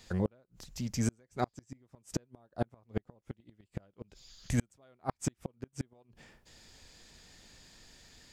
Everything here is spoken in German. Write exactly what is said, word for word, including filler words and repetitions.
Oder die, diese sechsundachtzig Siege von Stenmark, einfach ein Rekord für die Ewigkeit. Und diese zweiundachtzig von Lindsey Vonn,